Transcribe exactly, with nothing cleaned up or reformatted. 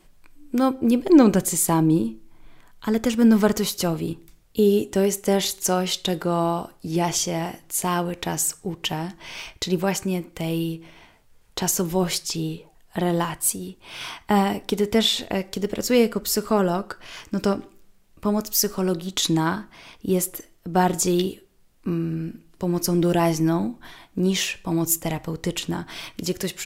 no nie będą tacy sami, ale też będą wartościowi. I to jest też coś, czego ja się cały czas uczę, czyli właśnie tej czasowości relacji. Kiedy też, kiedy pracuję jako psycholog, no to pomoc psychologiczna jest bardziej mm, pomocą doraźną niż pomoc terapeutyczna, gdzie ktoś